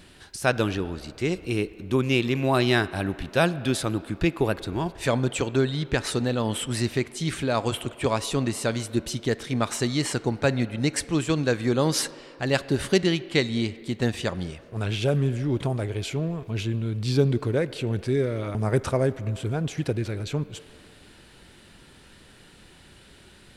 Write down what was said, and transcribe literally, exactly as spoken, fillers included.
sa dangerosité et donner les moyens à l'hôpital de s'en occuper correctement. Fermeture de lits, personnel en sous-effectif, la restructuration des services de psychiatrie marseillais s'accompagne d'une explosion de la violence, alerte Frédéric Callier qui est infirmier. On n'a jamais vu autant d'agressions. Moi, j'ai une dizaine de collègues qui ont été en arrêt de travail plus d'une semaine suite à des agressions.